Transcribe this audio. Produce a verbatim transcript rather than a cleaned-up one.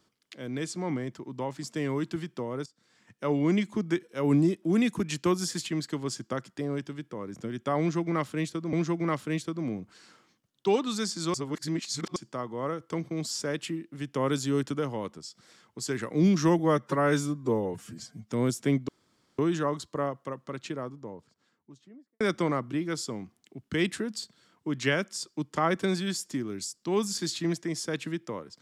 É, nesse momento, o Dolphins tem oito vitórias. É o único de, é o uni, único de todos esses times que eu vou citar que tem oito vitórias. Então, ele está um jogo na frente de todo mundo. Um jogo na frente de todo mundo. Todos esses outros, eu vou citar agora, estão com sete vitórias e oito derrotas. Ou seja, um jogo atrás do Dolphins. Então, eles têm dois jogos para tirar do Dolphins. Os times que ainda estão na briga são o Patriots, o Jets, o Titans e o Steelers. Todos esses times têm sete vitórias.